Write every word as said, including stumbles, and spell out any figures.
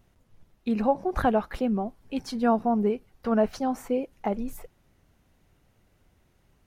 Il rencontre alors Clément, étudiant rwandais, dont la fiancée, Alice.